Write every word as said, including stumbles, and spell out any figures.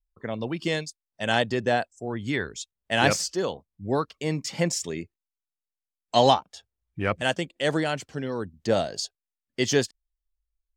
working on the weekends. And I did that for years. And yep. I still work intensely a lot. Yep. And I think every entrepreneur does. It's just,